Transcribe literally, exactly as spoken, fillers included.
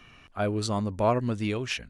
I was on the bottom of the ocean.